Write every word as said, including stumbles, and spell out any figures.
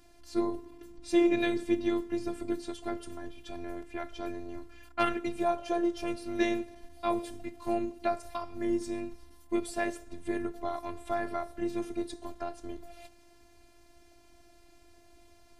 So see you in the next video. Please don't forget to subscribe to my YouTube channel if you're actually new, and if you're actually trying to learn how to become that amazing website developer on Fiverr, please don't forget to contact me.